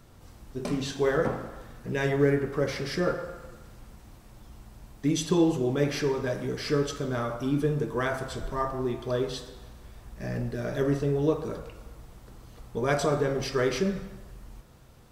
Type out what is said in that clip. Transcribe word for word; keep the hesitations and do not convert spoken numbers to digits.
the T-square, and now you're ready to press your shirt. These tools will make sure that your shirts come out even, the graphics are properly placed, and uh, everything will look good. Well, that's our demonstration.